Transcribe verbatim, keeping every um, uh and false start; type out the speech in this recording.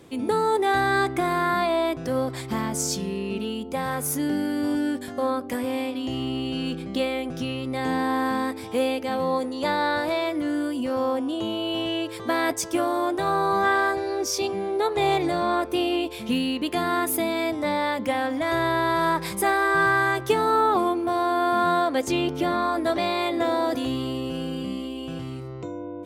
の中へと走り出すおかえり元気な笑顔に会えるように街角の安心のメロディー響かせながらさあ今日も街角のメロディー